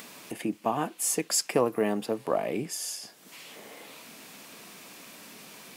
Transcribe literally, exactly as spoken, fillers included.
if he bought six kilograms of rice,